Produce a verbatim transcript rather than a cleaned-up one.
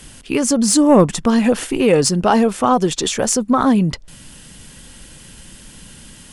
He is absorbed by her fears and by her father's distress of mind.